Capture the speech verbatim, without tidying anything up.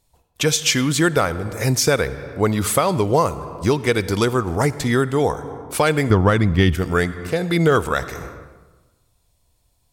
Just choose your diamond and setting. When you've found the one, you'll get it delivered right to your door. Finding the right engagement ring can be nerve-wracking.